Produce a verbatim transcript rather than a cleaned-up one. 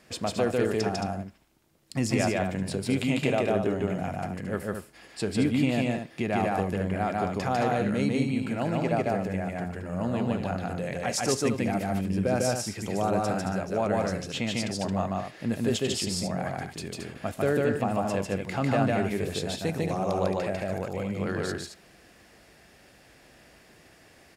It's my third favorite time is the afternoon. So if you can't get out there during that afternoon, or so if you can't get out there during outgoing tide, or maybe you can only get out there in the afternoon, or only one time a day, I still think the afternoon is the best because a lot of times that water has a chance to warm up, and the fish just seem more active too. My third and final tip: come down here to fish. I think a lot of light tackle anglers